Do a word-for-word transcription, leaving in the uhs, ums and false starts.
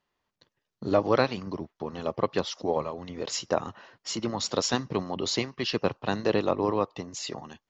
Lavorare in gruppo nella propria scuola o università si dimostra sempre un modo semplice per prendere la loro attenzione.